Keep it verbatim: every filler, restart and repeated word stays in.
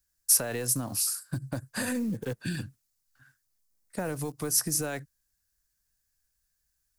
Sérias não. Cara, eu vou pesquisar.